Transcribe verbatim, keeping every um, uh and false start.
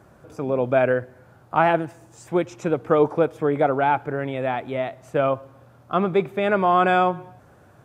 It's a little better. I haven't switched to the Pro Clips where you got to wrap it or any of that yet. So I'm a big fan of mono.